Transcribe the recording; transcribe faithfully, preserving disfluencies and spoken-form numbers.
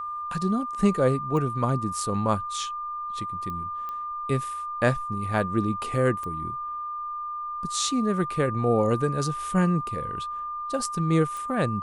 I do not think I would have minded so much, she continued, if Ethne had really cared for you. But she never cared more than as a friend cares, just a mere friend,